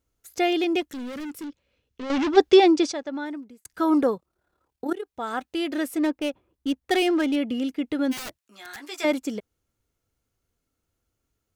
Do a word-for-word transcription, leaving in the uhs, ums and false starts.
സ്റ്റൈലിൻറെ ക്ലിയറൻസിൽ എഴുപത്തിയഞ്ച് ശതമാനം ഡിസ്കൗണ്ടോ! ഒരു പാർട്ടി ഡ്രസ്സിനൊക്കെ ഇത്രയും വലിയ ഡീൽ കിട്ടുമെന്ന് ഞാൻ വിചാരിച്ചില്ല.